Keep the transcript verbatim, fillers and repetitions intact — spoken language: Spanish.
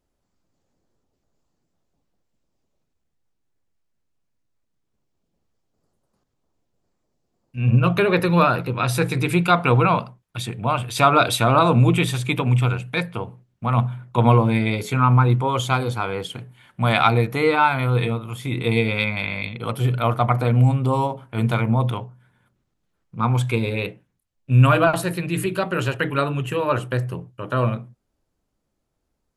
No creo que tenga que va a ser científica, pero bueno, se, bueno, se habla, se ha hablado mucho y se ha escrito mucho al respecto. Bueno, como lo de si una mariposa, ya sabes, eh, bueno, aletea en, en otro si- eh, otro si- en otra parte del mundo, en un terremoto. Vamos, que no hay base científica, pero se ha especulado mucho al respecto. Pero claro,